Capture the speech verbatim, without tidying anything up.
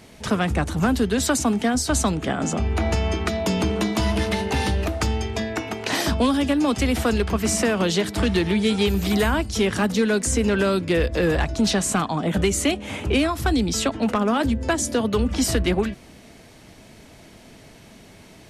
quatre-vingt-quatre vingt-deux soixante-quinze soixante-quinze. On aura également au téléphone le professeur Gertrude Luyeyem-Villa, qui est radiologue scénologue euh, à Kinshasa en R D C. Et en fin d'émission, on parlera du Pasteur Don qui se déroule